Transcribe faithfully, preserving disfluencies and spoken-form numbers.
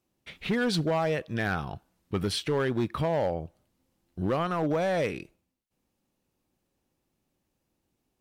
Here's Wyatt now with a story we call Run Away.